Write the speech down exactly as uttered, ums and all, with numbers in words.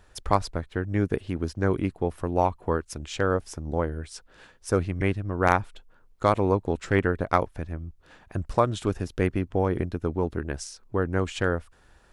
Prospector knew that he was no equal for law courts and sheriffs and lawyers, so he made him a raft, got a local trader to outfit him, and plunged with his baby boy into the wilderness, where no sheriff